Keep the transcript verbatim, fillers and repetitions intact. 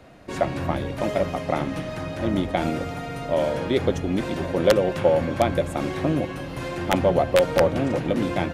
สั่งฝ่ายป้องกันปราบปรามให้มีการเอ่อเรียกประชุมนิติบุคคลและรปภหมู่บ้านจัดสรรทั้งหมดทำประวัติรปภทั้งหมดแล้วมีการ